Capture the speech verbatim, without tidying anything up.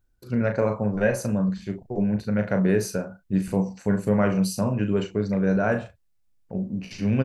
terminar aquela conversa, mano, que ficou muito na minha cabeça, e foi, foi, foi uma junção de duas coisas, na verdade. De uma